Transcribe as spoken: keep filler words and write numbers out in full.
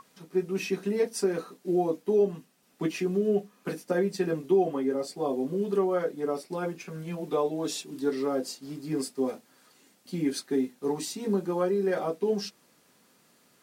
В предыдущих лекциях о том, почему представителям дома Ярослава Мудрого, Ярославичам, не удалось удержать единство Киевской Руси, мы говорили о том, что